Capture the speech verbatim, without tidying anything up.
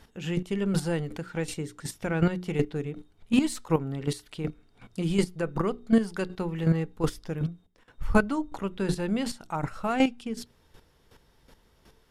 жителям занятых российской стороной территорий. Есть скромные листки, есть добротно изготовленные постеры. В ходу крутой замес архаики